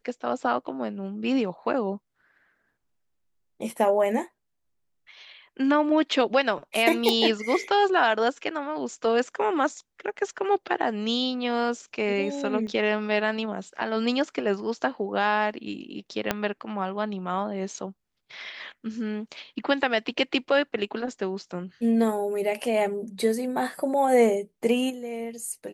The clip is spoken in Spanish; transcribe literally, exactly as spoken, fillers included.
que está basado como en un videojuego. ¿Está buena? No mucho. Bueno, en mis gustos, la verdad es que no me gustó. Es como más, creo que es como para niños que solo Mm, quieren ver animas. A los niños que les gusta jugar y, y quieren ver como algo animado de eso. Ujú. Y cuéntame, ¿a ti qué tipo de películas te gustan? no, mira que am- yo soy más como de thrillers,